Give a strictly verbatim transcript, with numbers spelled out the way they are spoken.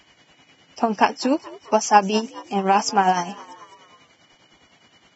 Tonkatsu, Wasabi, and Ras Malai.